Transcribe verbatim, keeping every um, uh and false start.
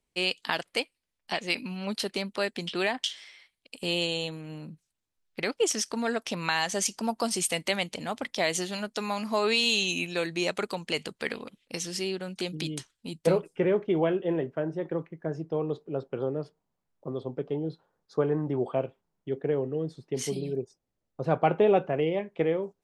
de arte hace mucho tiempo de pintura. Em, Creo que eso es como lo que más, así como consistentemente, ¿no? Porque a veces uno toma un hobby y lo olvida por completo, pero eso sí dura un tiempito. Y ¿Y tú? creo, creo que igual en la infancia, creo que casi todas las personas cuando son pequeños suelen dibujar, yo creo, ¿no? En sus tiempos Sí. libres. O sea, aparte de la tarea, creo,